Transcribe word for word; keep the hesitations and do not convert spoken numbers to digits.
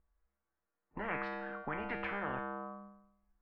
Next, we need to turn off